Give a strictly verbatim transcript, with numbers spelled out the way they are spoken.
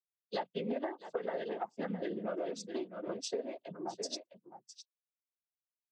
La primera fue la delegación del Noroeste y Noroeste en marcha.